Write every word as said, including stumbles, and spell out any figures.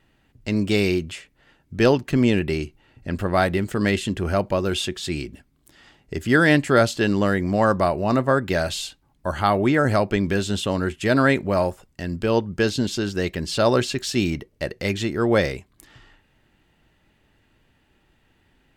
engage, build community, and provide information to help others succeed. If you're interested in learning more about one of our guests or how we are helping business owners generate wealth and build businesses they can sell or succeed at Exit Your Way,